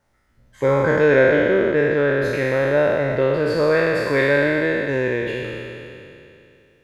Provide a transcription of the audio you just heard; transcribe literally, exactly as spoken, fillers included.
Fue un catedrático dentro del esquema de la entonces joven Escuela Libre de Derecho.